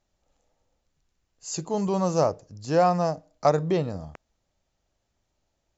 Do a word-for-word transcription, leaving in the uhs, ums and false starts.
секунду назад диана арбенина